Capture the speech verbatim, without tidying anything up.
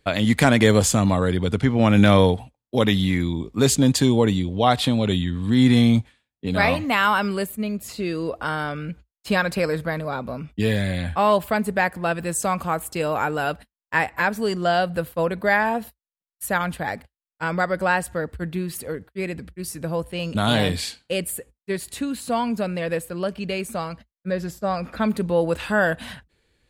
Uh, and you kind of gave us some already, but the people want to know, what are you listening to? What are you watching? What are you reading? You know? Right now, I'm listening to um, Tiana Taylor's brand new album. Yeah. Oh, front to back, love it. This song called Still, I love. I absolutely love the Photograph soundtrack. Um, Robert Glasper produced or created the producer the whole thing. Nice. And it's there's two songs on there. There's the Lucky Day song, and there's a song Comfortable with her.